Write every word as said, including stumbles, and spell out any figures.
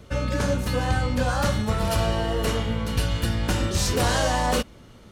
A good friend of mine.